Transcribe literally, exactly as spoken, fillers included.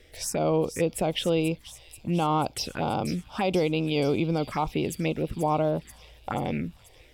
So it's actually not um, hydrating you, even though coffee is made with water. Um,